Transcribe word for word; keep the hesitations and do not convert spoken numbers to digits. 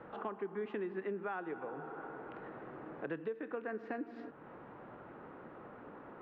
Our contribution is invaluable at a difficult and sensitive